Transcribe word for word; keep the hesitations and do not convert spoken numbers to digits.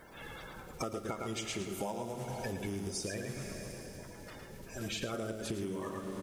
Other companies should follow and do the same. And shout out to our